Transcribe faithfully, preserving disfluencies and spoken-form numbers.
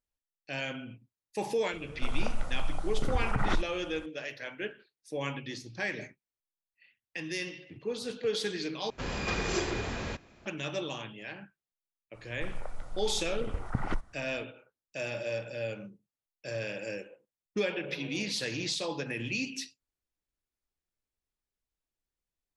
um, for four hundred P V. Now, because four hundred is lower than the eight hundred, four hundred is the pay line. And then because this person is an old, another line, yeah, okay. Also, uh, uh, uh, um, uh, uh, two hundred P V, so he sold an Elite.